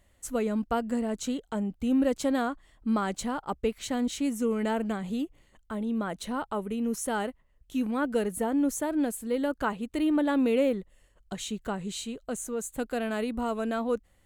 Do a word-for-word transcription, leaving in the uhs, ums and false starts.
स्वयंपाकघराची अंतिम रचना माझ्या अपेक्षांशी जुळणार नाही आणि माझ्या आवडीनुसार किंवा गरजांनुसार नसलेलं काहीतरी मला मिळेल अशी काहीशी अस्वस्थ करणारी भावना होत